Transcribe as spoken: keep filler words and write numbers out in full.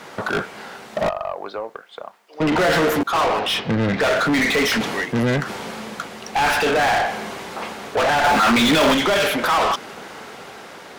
uh, was over. So when you graduated from college, mm-hmm. you got a communication degree. Mm-hmm. After that, what happened? I mean, you know, when you graduate from college,